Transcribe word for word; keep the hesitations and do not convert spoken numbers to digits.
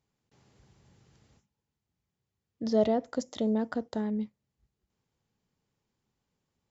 зарядка с тремя котами